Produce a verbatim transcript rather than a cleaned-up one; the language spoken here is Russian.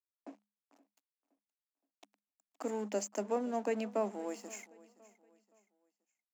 круто с тобой много не повозишь